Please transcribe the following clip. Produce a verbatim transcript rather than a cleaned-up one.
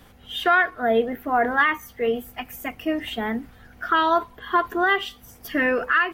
Shortly before the last street's execution, called published two